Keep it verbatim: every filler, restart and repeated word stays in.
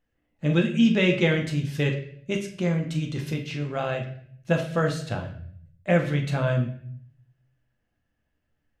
And with eBay Guaranteed Fit, it's guaranteed to fit your ride the first time, every time.